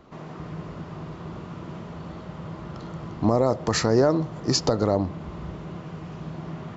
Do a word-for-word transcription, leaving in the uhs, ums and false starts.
марат пашаян инстаграм.